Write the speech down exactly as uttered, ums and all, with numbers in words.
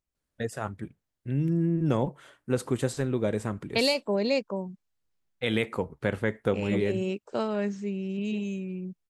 Es amplio. Mm, No, lo escuchas en lugares El amplios. eco, el eco. El eco, perfecto, muy El bien. eco, sí.